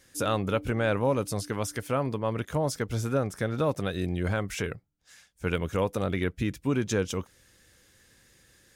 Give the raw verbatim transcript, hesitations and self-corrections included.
Det andra primärvalet som ska vaska fram de amerikanska presidentkandidaterna i New Hampshire. För demokraterna ligger Pete Buttigieg och